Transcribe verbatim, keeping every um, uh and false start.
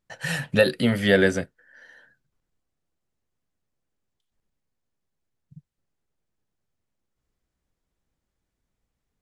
Del infiel ese.